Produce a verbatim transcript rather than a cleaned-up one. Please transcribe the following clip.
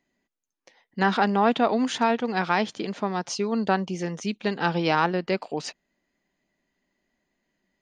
Nach erneuter Umschaltung erreicht die Information dann die sensiblen Areale der Großhirn.